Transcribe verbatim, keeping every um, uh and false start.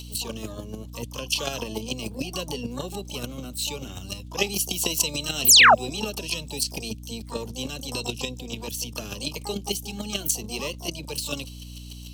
Missione ONU è tracciare le linee guida del nuovo piano nazionale. Previsti sei seminari con duemilatrecento iscritti, coordinati da docenti universitari e con testimonianze dirette di persone